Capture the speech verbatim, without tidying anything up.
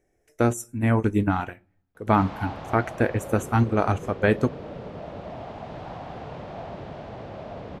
Estas neordinare, kvankam fakte estas angla alfabeto